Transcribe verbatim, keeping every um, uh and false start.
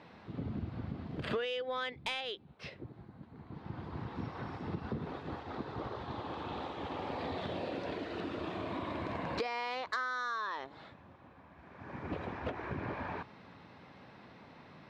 three one eight. J R.